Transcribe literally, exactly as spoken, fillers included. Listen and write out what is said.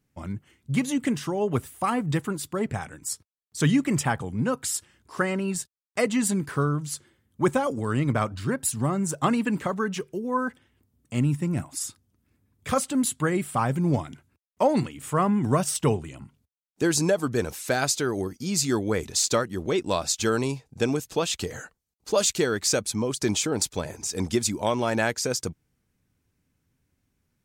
one gives you control with five different spray patterns, so you can tackle nooks, crannies, edges, and curves without worrying about drips, runs, uneven coverage, or anything else. Custom Spray five in one. Only from Rust-Oleum. There's never been a faster or easier way to start your weight loss journey than with PlushCare. PlushCare accepts most insurance plans and gives you online access to